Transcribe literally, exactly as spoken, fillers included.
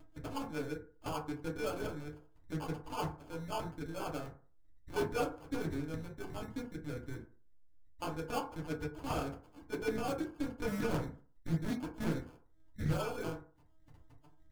On the doctors at the time that the largest system known is